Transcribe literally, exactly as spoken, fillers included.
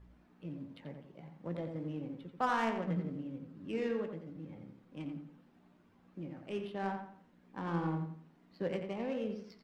in Turkey? What does it mean in Dubai? What does it mean in E U? What does it mean in, in you know, Asia? Um, so it varies